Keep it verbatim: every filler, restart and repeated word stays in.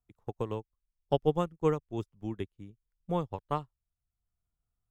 নাগৰিকসকলক অপমান কৰা পষ্টবোৰ দেখি মই হতাশ।